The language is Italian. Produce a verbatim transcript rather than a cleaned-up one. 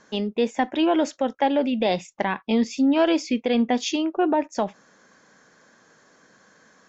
s'apriva lo sportello di destra e un signore sui trentacinque balzò fuori.